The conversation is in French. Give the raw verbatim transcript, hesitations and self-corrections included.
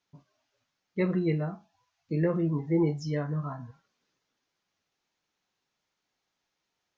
Gabriella et Laureen Venezia Lorán.